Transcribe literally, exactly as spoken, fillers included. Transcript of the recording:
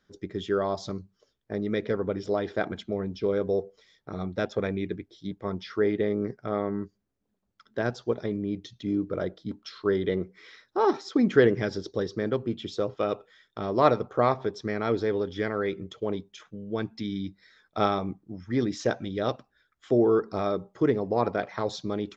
It's because you're awesome and you make everybody's life that much more enjoyable. Um, that's what I need to be, keep on trading. Um, that's what I need to do, but I keep trading. Ah, swing trading has its place, man. Don't beat yourself up. Uh, a lot of the profits, man, I was able to generate in twenty twenty um, really set me up for uh, putting a lot of that house money